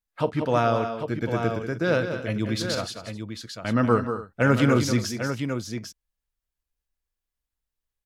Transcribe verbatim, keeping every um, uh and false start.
help people out, da, da, da, da, da, da, da, and you'll be successful. And you'll be successful. I remember, I don't know if you know Zig. I don't know if you know Zig.